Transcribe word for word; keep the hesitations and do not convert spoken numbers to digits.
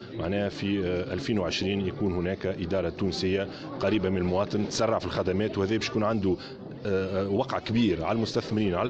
معناها في ألفين وعشرين يكون هناك إدارة تونسية قريبة من المواطن، تسرع في الخدمات، وهذا باش يكون عنده وقع كبير على المستثمرين على